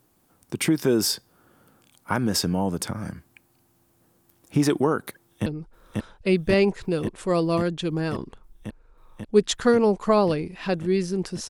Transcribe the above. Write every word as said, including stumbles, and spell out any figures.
The truth is, I miss him all the time. He's at work. And, a banknote for a large amount, which Colonel Crawley had reason to